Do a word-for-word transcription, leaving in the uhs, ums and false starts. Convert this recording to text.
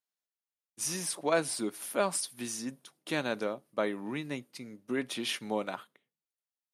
This was the first visit to Canada by reigning British monarch.